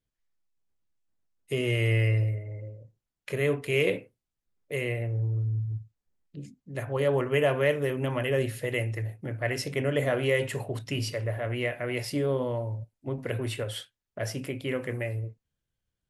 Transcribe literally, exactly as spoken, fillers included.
Eh, creo que eh, las voy a volver a ver de una manera diferente. Me me parece que no les había hecho justicia, las había, había sido muy prejuicioso. Así que quiero que me,